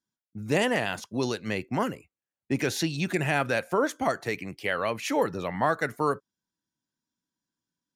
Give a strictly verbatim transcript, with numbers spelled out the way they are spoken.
then ask, will it make money? Because, see, you can have that first part taken care of. Sure, there's a market for it.